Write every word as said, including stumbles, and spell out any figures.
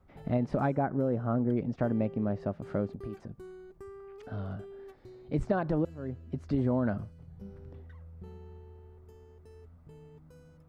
And so I got really hungry and started making myself a frozen pizza. Uh, it's not delivery, it's DiGiorno.